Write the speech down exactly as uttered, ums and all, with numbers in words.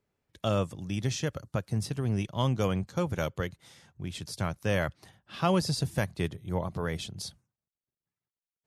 of leadership, but considering the ongoing COVID outbreak, we should start there. How has this affected your operations?